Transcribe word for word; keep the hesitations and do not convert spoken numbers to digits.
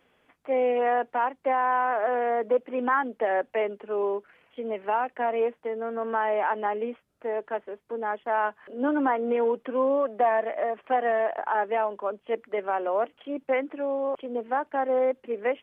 Este partea uh, deprimantă pentru cineva care este nu numai analist, ca să spun așa, nu numai neutru, dar uh, fără a avea un concept de valori, ci pentru cineva care privește